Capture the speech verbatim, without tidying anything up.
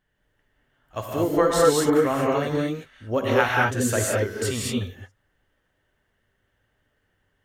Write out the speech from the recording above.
A four-part story chronicling what happened to Site thirteen.